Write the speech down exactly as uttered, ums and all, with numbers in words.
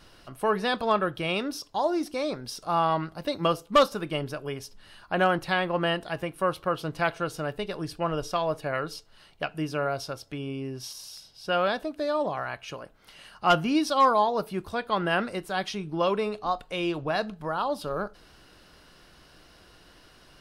For example, under games, all these games, um, I think most most of the games at least. I know Entanglement, I think first-person Tetris, and I think at least one of the solitaires. Yep, these are S S Bs. So I think they all are, actually. Uh, these are all, if you click on them, it's actually loading up a web browser.